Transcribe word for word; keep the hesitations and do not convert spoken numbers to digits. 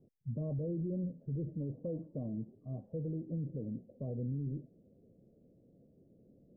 Barbadian traditional folk songs are heavily influenced by the music